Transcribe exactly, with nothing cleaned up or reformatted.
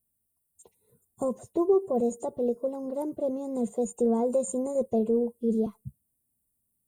Obtuvo por esta película un gran premio en el Festival de Cine de Perugia.